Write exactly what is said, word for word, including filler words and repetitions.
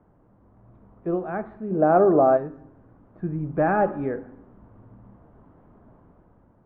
it'll actually lateralize to the bad ear.